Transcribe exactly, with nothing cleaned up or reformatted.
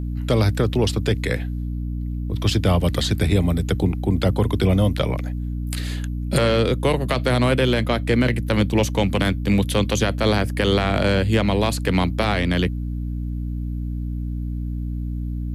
tällä hetkellä tulosta tekee? Voitko sitä avata sitten hieman, että kun, kun tämä korkotilanne on tällainen? Öö, korkokattehan on edelleen kaikkein merkittävin tuloskomponentti, mutta se on tosiaan tällä hetkellä ö, hieman laskemaan päin. Eli